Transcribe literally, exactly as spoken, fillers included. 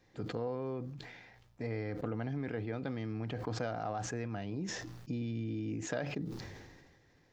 Todo, eh, por lo menos en mi región, también muchas cosas a base de maíz. Y sabes que